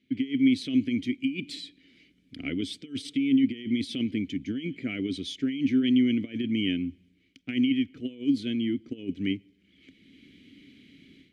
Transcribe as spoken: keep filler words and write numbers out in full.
You gave me something to eat. I was thirsty, and you gave me something to drink. I was a stranger, and you invited me in. I needed clothes, and you clothed me.